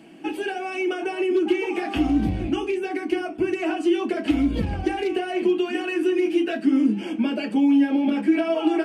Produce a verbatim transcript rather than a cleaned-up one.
奴らは未だに無計画、乃木坂カップで恥をかく、やりたいことやれずに帰宅、また今夜も枕を濡ら